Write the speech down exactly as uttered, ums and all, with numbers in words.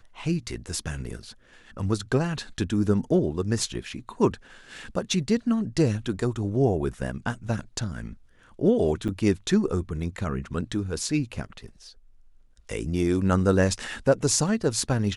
hated the Spaniards, and was glad to do them all the mischief she could, but she did not dare to go to war with them at that time, or to give too open encouragement to her sea captains. They knew, none the less, that the sight of Spanish